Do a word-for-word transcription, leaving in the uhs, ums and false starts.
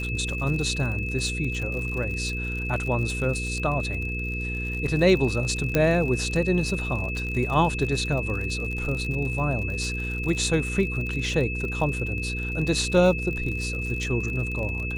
to understand this feature of grace at one's first starting. It enables us to bear with steadiness of heart the after-discoveries of personal vileness which so frequently shake the confidence and disturb the peace of the children of God.